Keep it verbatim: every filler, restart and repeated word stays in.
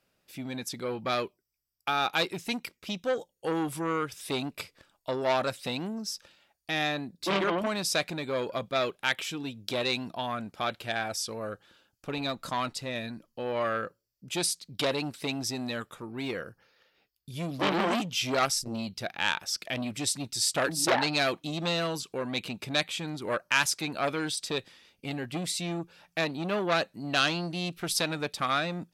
a few minutes ago about, uh, I think people overthink a lot of things. And to mm-hmm. your point a second ago about actually getting on podcasts or putting out content or just getting things in their career, you literally mm-hmm. just need to ask, and you just need to start sending yeah. out emails or making connections or asking others to introduce you. And you know what? ninety percent of the time,